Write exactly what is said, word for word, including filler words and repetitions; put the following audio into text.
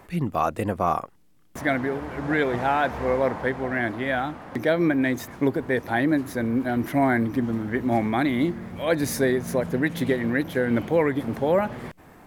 පෙන්වා දෙනවා. It's going to be really hard for a lot of people around here. The government needs to look at their payments and um, try and give them a bit more money. I just see it's like the rich are getting richer and the poor are getting poorer.